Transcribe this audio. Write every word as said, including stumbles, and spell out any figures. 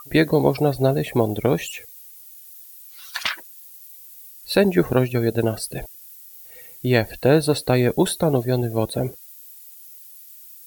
Biego można znaleźć mądrość. Sędziów, rozdział jedenasty. Jefte zostaje ustanowiony wodzem.